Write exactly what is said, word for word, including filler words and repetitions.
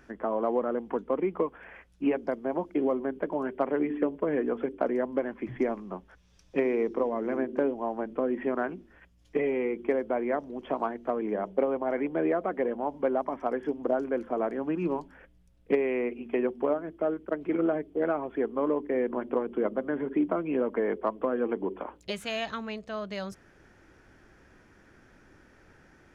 mercado laboral en Puerto Rico, y entendemos que igualmente con esta revisión pues ellos se estarían beneficiando eh, probablemente de un aumento adicional eh, que les daría mucha más estabilidad. Pero de manera inmediata queremos, ¿verdad?, pasar ese umbral del salario mínimo eh, y que ellos puedan estar tranquilos en las escuelas haciendo lo que nuestros estudiantes necesitan y lo que tanto a ellos les gusta. Ese aumento de once